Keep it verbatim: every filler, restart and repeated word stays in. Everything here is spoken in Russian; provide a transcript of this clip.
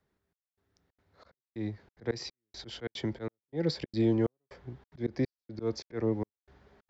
Хоккей. Россия, США, чемпионат мира среди юниоров две тысячи двадцать первый год.